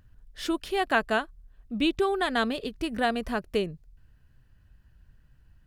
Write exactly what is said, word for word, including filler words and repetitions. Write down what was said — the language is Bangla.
সুখিয়া কাকা বিটৌনা নামে একটি গ্রামে থাকতেন।